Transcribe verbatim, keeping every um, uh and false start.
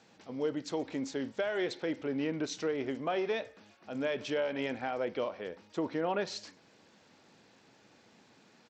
and we'll be talking to various people in the industry who've made it and their journey and how they got here. Talking honest,